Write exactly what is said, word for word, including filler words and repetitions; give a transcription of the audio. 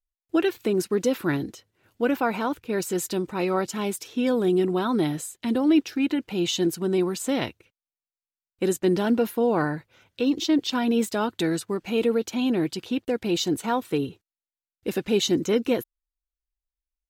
What if things were different? What if our healthcare system prioritized healing and wellness and only treated patients when they were sick? It has been done before. Ancient Chinese doctors were paid a retainer to keep their patients healthy. If a patient did get